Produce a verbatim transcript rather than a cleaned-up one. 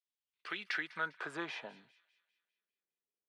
Pre-treatment position.